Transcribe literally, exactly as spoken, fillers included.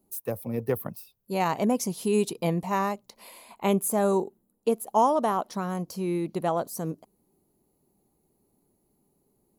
it's definitely a difference. Yeah, it makes a huge impact. And so it's all about trying to develop some